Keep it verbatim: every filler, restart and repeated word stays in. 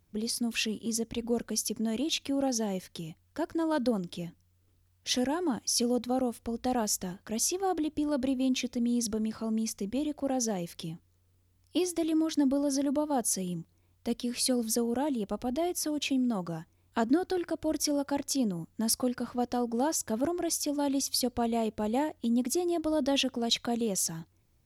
блеснувший из-за пригорка степной речки Уразаевки, как на ладонке. Ширама, село дворов полтораста, красиво облепило бревенчатыми избами холмистый берег Уразаевки. Издали можно было залюбоваться им. Таких сел в Зауралье попадается очень много. Одно только портило картину. Насколько хватал глаз, ковром расстилались все поля и поля, и нигде не было даже клочка леса.